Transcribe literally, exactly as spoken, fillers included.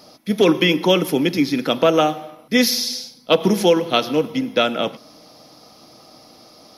people being called for meetings in Kampala, this approval has not been done up.